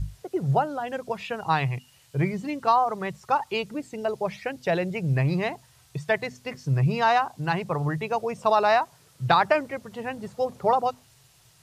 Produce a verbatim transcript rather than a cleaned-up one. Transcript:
देखिए one liner question आए हैं रीजनिंग का और मैथ्स का, एक भी सिंगल क्वेश्चन चैलेंजिंग नहीं है, स्टैटिस्टिक्स नहीं आया, ना ही प्रोबेबिलिटी का कोई सवाल आया। डाटा इंटरप्रिटेशन जिसको थोड़ा बहुत